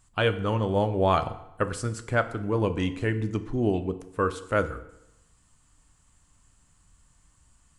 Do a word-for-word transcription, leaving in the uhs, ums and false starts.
I have known a long while, ever since Captain Willoughby came to the pool with the first feather.